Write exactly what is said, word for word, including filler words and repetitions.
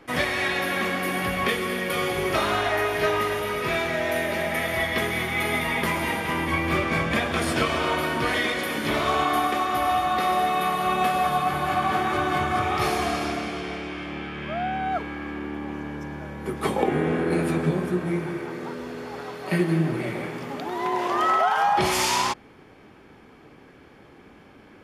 The cold never bothered me anyway.